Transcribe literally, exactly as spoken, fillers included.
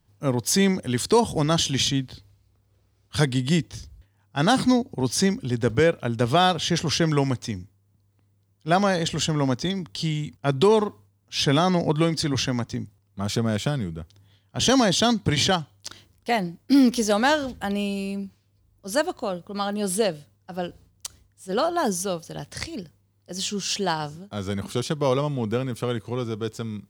רוצים לפתוח עונה שלישית חגיגית. אנחנו רוצים לדבר על דבר שיש לו שם לא מתאים. למה יש לו שם לא מתאים? כי הדור שלנו עוד לא המציא לו שם מתאים. מה השם הישן, יהודה? השם הישן, פרישה. כן, כי זה אומר, אני עוזב הכל, כלומר, אני עוזב, אבל זה לא לעזוב, זה להתחיל איזשהו שלב. אז אני חושב שבעולם המודרני אפשר לקרוא לזה בעצם